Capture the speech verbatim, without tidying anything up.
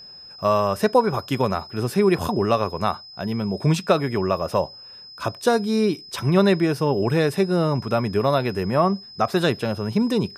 어, 세법이 바뀌거나 그래서 세율이 확 올라가거나 아니면 뭐 공시 가격이 올라가서 갑자기 작년에 비해서 올해 세금 부담이 늘어나게 되면 납세자 입장에서는 힘드니까